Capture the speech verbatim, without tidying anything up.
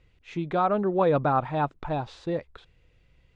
She got underway about half past six.